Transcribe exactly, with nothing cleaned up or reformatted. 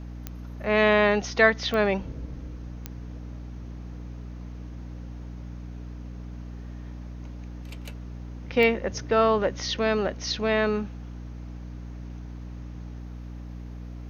and start swimming. Okay, let's go. Let's swim. Let's swim.